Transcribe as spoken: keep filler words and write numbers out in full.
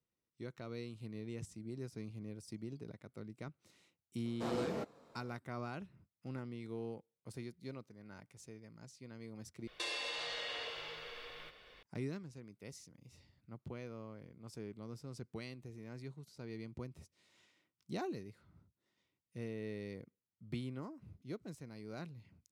Yo acabé ingeniería civil, yo soy ingeniero civil de la Católica. Y al acabar, un amigo, o sea, yo, yo no tenía nada que hacer y demás, y un amigo me escribe: ayúdame a hacer mi tesis, me dice. No puedo, eh, no sé, no, no sé puentes y demás. Yo justo sabía bien puentes. Ya le dijo. Eh, vino, yo pensé en ayudarle.